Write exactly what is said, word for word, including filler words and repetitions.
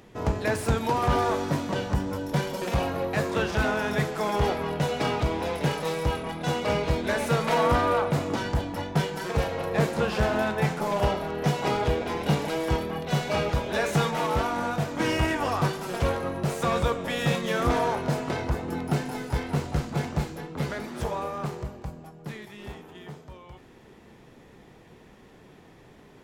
Laisse-moi être jeune et con. Laisse-moi être jeune et con. Laisse-moi vivre sans opinion. Même toi, tu dis qu'il faut.